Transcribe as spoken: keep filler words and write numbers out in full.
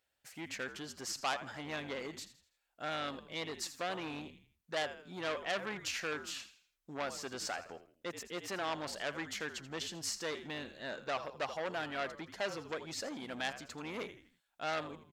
a few churches despite my young age. Um, and it's funny that, you know, every church wants to disciple. It's it's in almost every church mission statement, uh, the the whole nine yards, because of what you say. You know, Matthew twenty-eight. Um,